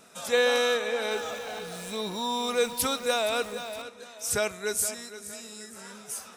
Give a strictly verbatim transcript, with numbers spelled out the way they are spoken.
ظهور تو در سر رسید نیست.